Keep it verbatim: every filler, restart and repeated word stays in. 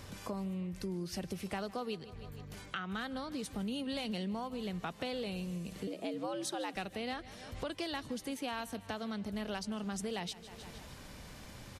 con tu certificado COVID a mano, disponible en el móvil, en papel, en el bolso, la cartera, porque la justicia ha aceptado mantener las normas de la